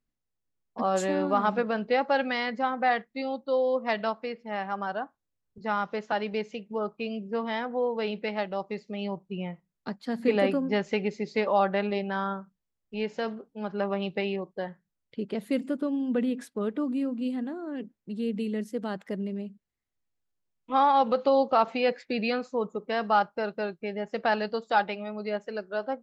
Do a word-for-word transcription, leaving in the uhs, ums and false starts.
और अच्छा। वहां पे बनते हैं, पर मैं जहाँ बैठती हूँ तो हेड ऑफिस है हमारा, जहाँ पे सारी बेसिक वर्किंग जो है वो वहीं पे हेड ऑफिस में ही होती हैं। अच्छा कि फिर तो लाइक तुम जैसे किसी से ऑर्डर लेना, ये सब मतलब वहीं पे ही होता है। ठीक है, फिर तो तुम बड़ी एक्सपर्ट होगी होगी है ना, ये डीलर से बात करने में। हाँ, अब तो काफी एक्सपीरियंस हो चुका है बात कर करके। जैसे पहले तो स्टार्टिंग में मुझे ऐसे लग रहा था